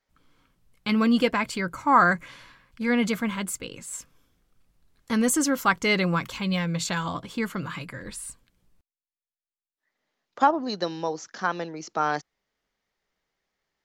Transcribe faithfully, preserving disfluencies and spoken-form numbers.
And when you get back to your car, you're in a different headspace. And this is reflected in what Kenya and Michelle hear from the hikers. Probably the most common response